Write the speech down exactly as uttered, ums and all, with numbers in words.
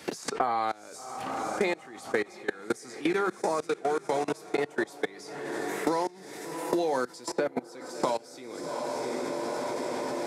uh, pantry space here. This is either a closet or bonus pantry space from floor to seven six tall ceiling.